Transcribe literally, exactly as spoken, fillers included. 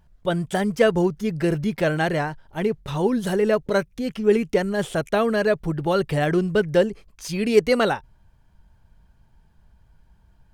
पंचांच्या भोवती गर्दी करणाऱ्या आणि फाऊल झालेल्या प्रत्येक वेळी त्यांना सतावणाऱ्या फुटबॉल खेळाडूंबद्दल चीड येते मला.